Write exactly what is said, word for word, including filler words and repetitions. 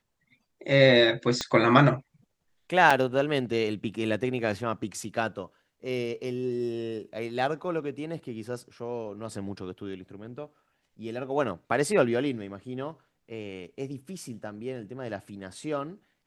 eh, pues con la mano. Claro, totalmente. El pique, la técnica que se llama pixicato. Eh, el, el arco lo que tiene es que quizás yo no hace mucho que estudio el instrumento. Y el arco, bueno, parecido al violín, me imagino. Eh, es difícil también el tema de la afinación.